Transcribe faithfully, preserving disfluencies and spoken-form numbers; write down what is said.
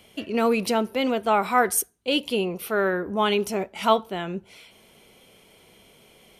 You know, we jump in with our hearts aching for wanting to help them.